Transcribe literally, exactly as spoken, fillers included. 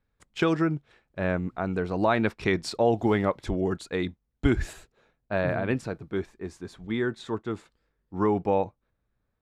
children, um, and there's a line of kids all going up towards a booth, uh, mm. and inside the booth is this weird sort of robot